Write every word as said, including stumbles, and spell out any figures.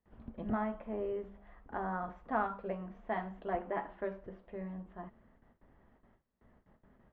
in my case, uh, startling sense, like that first experience I